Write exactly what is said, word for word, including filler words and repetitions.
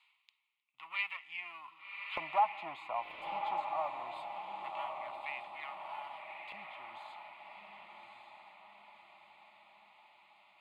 The way that you conduct yourself teaches others about your faith. We are all teachers.